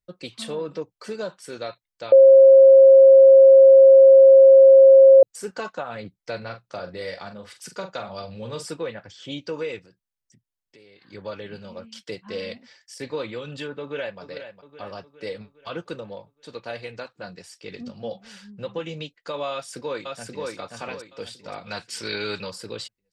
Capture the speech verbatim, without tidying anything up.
時ちょうはい。どくがつだった。ふつかかん行った中で、あのふつかかんはものすごいなんかヒートウェーブって呼ばれるのが来へえ、てて、はい。すごいよんじゅうどぐらいまで上がって、歩くのもちょっと大変だったんですけれうんうんども、うんうんうん。残りみっかはすごい、なんていうんですか、カラッとした夏の過ごし